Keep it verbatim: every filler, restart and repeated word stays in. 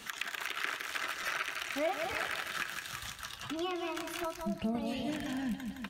Nie wiem, co to jest.